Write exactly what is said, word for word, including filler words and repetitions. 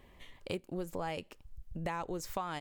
it was like, that was fun.